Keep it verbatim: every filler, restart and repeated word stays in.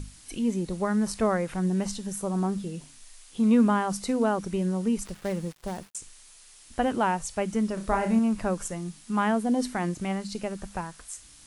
It's easy to worm the story from the mischievous little monkey. He knew Myles too well to be in the least afraid of his threats. But at last, by dint of bribing and coaxing, Myles and his friends managed to get at the facts,